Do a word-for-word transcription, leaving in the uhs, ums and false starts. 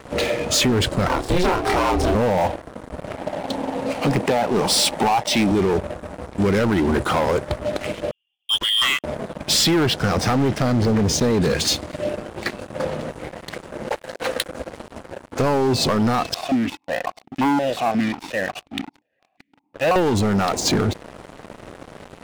serious clouds. These aren't clouds at all. Look at that little splotchy little, whatever you want to call it. Cirrus clouds. How many times am I going to say this? Those are not cirrus clouds. Those are not cirrus. Those are not cirrus.